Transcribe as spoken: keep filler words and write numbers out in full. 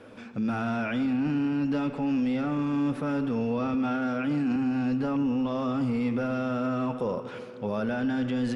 ما عندكم ينفد وما عند الله باق ولنجزي